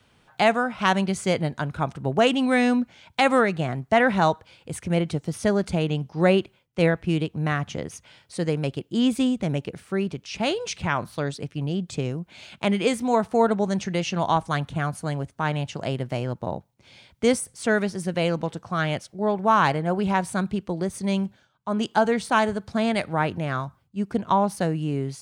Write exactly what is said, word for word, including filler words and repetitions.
ever having to sit in an uncomfortable waiting room ever again. BetterHelp is committed to facilitating great therapeutic matches. So they make it easy, they make it free to change counselors if you need to, and it is more affordable than traditional offline counseling with financial aid available. This service is available to clients worldwide. I know we have some people listening on the other side of the planet right now. You can also use